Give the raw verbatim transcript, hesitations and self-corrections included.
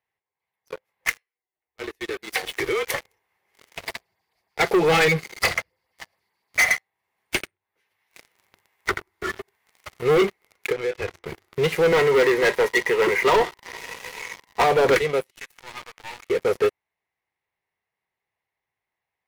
So. Alles wieder, wie es sich gehört. Akku rein. Nun können wir testen. Nicht wundern über diesen etwas dickeren Schlauch. Aber bei dem, was ich jetzt vorhabe, brauche ich etwas besser.